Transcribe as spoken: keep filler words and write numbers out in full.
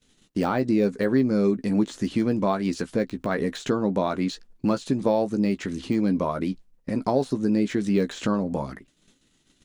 The idea of every mode in which the human body is affected by external bodies must involve the nature of the human body and also the nature of the external body.